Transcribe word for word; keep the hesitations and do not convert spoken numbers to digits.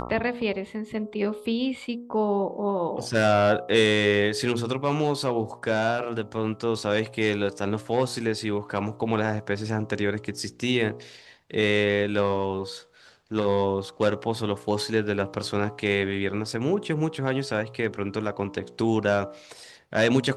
¿Te refieres en sentido físico O o... sea, eh, si nosotros vamos a buscar, de pronto, sabes que lo- están los fósiles y buscamos como las especies anteriores que existían, eh, los, los cuerpos o los fósiles de las personas que vivieron hace muchos, muchos años, sabes que de pronto la contextura, hay muchas